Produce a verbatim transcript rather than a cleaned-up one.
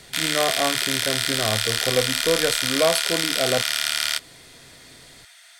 fino anche in campionato, con la vittoria sull'Ascoli alla